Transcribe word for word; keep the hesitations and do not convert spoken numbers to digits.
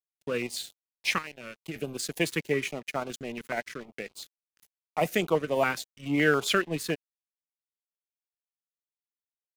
place China, given the sophistication of China's manufacturing base. I think over the last year, certainly since